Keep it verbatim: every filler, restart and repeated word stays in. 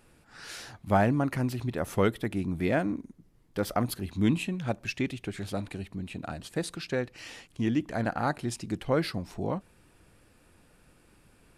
Weil man kann sich mit Erfolg dagegen wehren. Das Amtsgericht München hat bestätigt durch das Landgericht München eins festgestellt, hier liegt eine arglistige Täuschung vor.